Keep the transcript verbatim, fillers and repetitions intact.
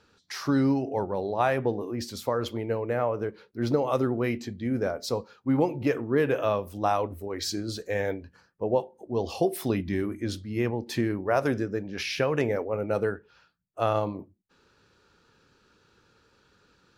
true or reliable, at least as far as we know now. There, there's no other way to do that. So we won't get rid of loud voices, and but what we'll hopefully do is be able to, rather than just shouting at one another, um,